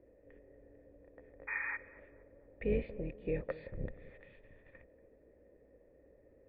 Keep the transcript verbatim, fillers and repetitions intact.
песня кекс.